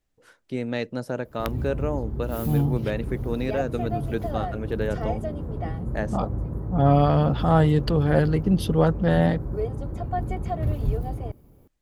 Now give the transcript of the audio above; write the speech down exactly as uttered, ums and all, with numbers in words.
कि मैं इतना सारा काम कर रहा हूँ पर हाँ मेरे को कोई हम्म। बेनिफिट हो नहीं रहा है, तो मैं दूसरे दुकान में चला जाता हूँ, हाँ ऐसा। आ, हाँ ये तो है, लेकिन शुरुआत में